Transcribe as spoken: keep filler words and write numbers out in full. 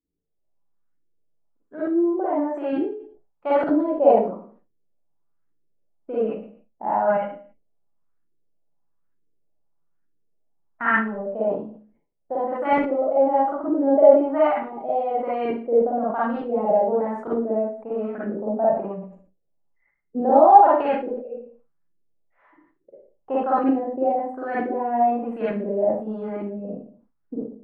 Mm, bueno, sí. Queso no hay queso. Sí. A ver. Ah, ok. Entonces eso, esas como no sé si se, eh, se, se sonó familiar algunas cosas que compartimos. No, porque ¿qué combinaciones tú allá en diciembre así de